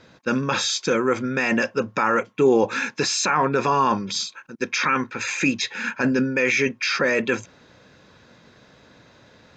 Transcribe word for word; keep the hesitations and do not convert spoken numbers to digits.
the muster of men at the barrack door, the sound of arms, and the tramp of feet, and the measured tread of